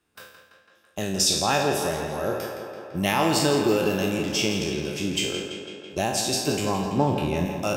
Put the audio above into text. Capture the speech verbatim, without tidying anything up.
And in the survival framework, now is no good and I need to change it in the future. That's just the drunk monkey, and uh,